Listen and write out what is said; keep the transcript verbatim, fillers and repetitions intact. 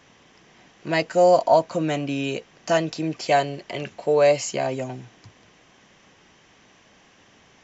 Michael Olcomendy Tan Kim Tian and Koeh Sia Yong